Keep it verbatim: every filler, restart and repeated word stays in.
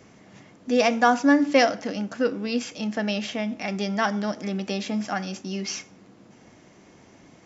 the endorsement failed to include risk information and did not note limitations on its use